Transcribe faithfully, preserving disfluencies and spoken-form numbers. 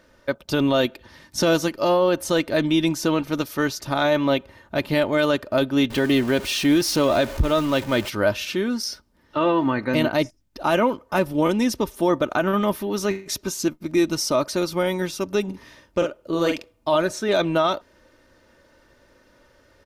And like, so I was like, oh, it's like I'm meeting someone for the first time. Like, I can't wear like ugly, dirty, ripped shoes, so I put on like my dress shoes. Oh my goodness! And I, I don't, I've worn these before, but I don't know if it was like specifically the socks I was wearing or something. But like, honestly, I'm not